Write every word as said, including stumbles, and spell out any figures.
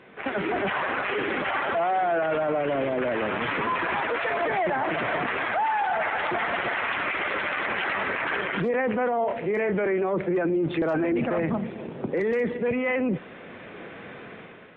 Ah, là, là, là, là, là, là, là. Direbbero, direbbero i nostri amici veramente, e l'esperienza